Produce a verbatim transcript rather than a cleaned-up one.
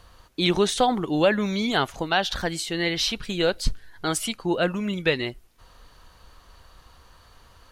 Il ressemble au halloumi, un fromage traditionnel chypriote, ainsi qu'au halloum libanais.